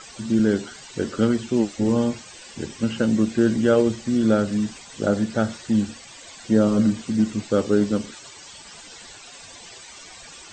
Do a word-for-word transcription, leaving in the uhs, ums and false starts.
qui dit les, les grands restaurants, les grandes chaînes d'hôtels. Il y a aussi la vie, la vie passive qui est en dessous de tout ça, par exemple.